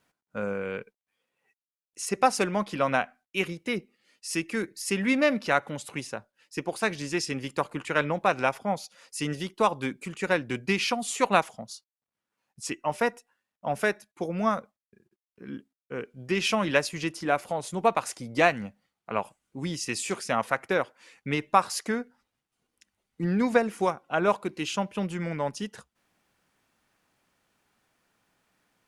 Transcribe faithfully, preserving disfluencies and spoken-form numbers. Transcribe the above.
euh, c'est pas seulement qu'il en a hérité, c'est que c'est lui-même qui a construit ça. C'est pour ça que je disais c'est une victoire culturelle, non pas de la France, c'est une victoire de, culturelle de Deschamps sur la France. C'est, en, fait, en fait, pour moi, euh, Deschamps, il assujettit la France, non pas parce qu'il gagne, alors oui, c'est sûr que c'est un facteur, mais parce que, une nouvelle fois, alors que tu es champion du monde en titre,